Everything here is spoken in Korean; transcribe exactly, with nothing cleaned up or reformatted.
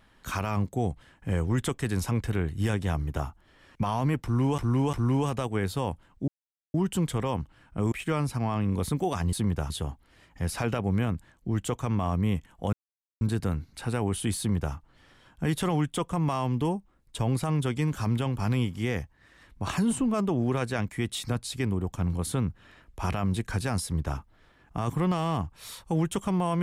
가라앉고 예, 울적해진 상태를 이야기합니다. 마음이 블루하, 블루하, 블루하다고 해서 우울증처럼 필요한 상황인 것은 꼭 아니습니다. 그렇죠? 예, 살다 보면 울적한 마음이 언제든 찾아올 수 있습니다. 이처럼 울적한 마음도 정상적인 감정 반응이기에 뭐 한순간도 우울하지 않기 위해 지나치게 노력하는 것은 바람직하지 않습니다. 아, 그러나 울적한 마음이